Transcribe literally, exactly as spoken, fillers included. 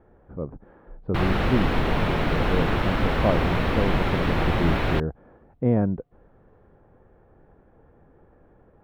of, so these seats, the central part, those are introduced here. And